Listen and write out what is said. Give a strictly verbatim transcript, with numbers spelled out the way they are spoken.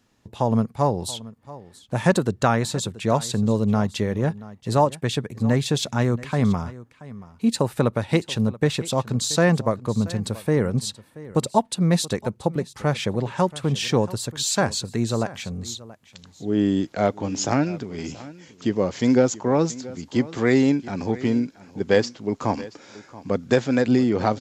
Parliament polls. The head of the Diocese of Jos in northern Nigeria is Archbishop Ignatius Ayokayama. He told Philippa Hitch and the bishops are concerned about government interference, but optimistic that public pressure will help to ensure the success of these elections. We are concerned, we keep our fingers crossed, we keep praying and hoping the best will come. But definitely you have